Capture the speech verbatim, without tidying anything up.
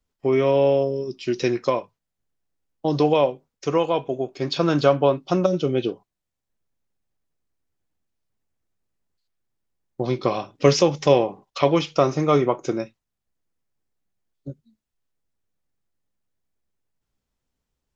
보여줄 테니까, 어, 너가 들어가 보고 괜찮은지 한번 판단 좀 해줘. 그러니까 벌써부터 가고 싶다는 생각이 막 드네.